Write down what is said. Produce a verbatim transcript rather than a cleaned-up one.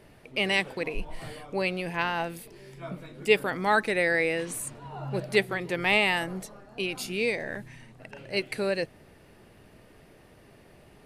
inequity when you have different market areas with different demand each year. It could